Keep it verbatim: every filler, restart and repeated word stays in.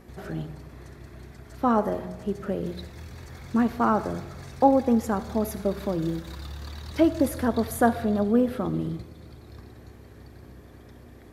Father, he prayed, my Father, all things are possible for you. Take this cup of suffering away from me.